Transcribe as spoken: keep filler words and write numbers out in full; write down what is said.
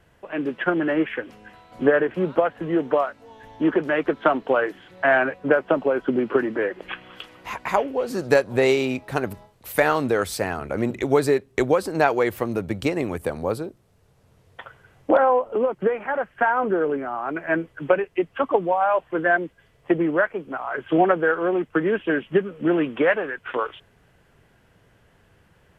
and determination that if you busted your butt, you could make it someplace, and that someplace would be pretty big. How was it that they kind of found their sound? I mean, was it, it wasn't that way from the beginning with them, was it? Well, look, they had a sound early on, and but it, it took a while for them to be recognized. One of their early producers didn't really get it at first.